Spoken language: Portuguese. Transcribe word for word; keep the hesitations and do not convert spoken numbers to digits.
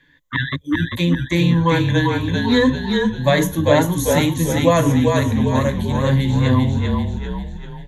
Quem tem uma graninha vai estudar no centro de Guarulhos, né, que mora aqui na região